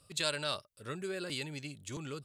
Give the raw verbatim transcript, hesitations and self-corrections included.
విచారణ రెండువేల ఎనిమిది జూన్లో